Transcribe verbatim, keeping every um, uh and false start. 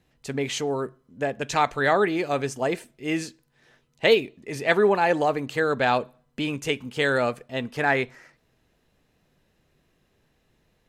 to make sure that the top priority of his life is, hey, is everyone I love and care about being taken care of? And can I